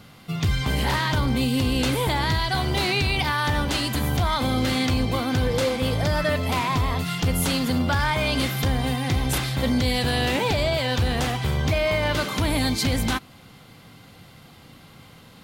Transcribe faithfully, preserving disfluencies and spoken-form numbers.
I don't need, I don't need, I don't need to follow anyone or any other path that seems inviting at first, but never, ever, never quenches my